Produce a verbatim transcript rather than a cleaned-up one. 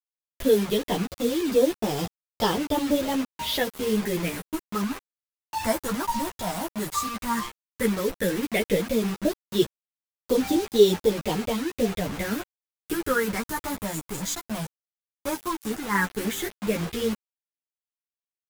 Thường vẫn cảm thấy nhớ mẹ cả năm mươi năm sau khi người mẹ khuất bóng. Kể từ lúc đứa trẻ được sinh ra, tình mẫu tử đã trở nên bất diệt. Cũng chính vì tình cảm đáng trân trọng đó, chúng tôi đã cho ra đời quyển sách này. Đây không chỉ là quyển sách dành riêng